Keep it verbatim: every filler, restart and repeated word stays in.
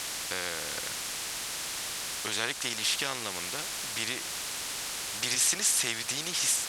Ee, özellikle ilişki anlamında biri birisini sevdiğini his,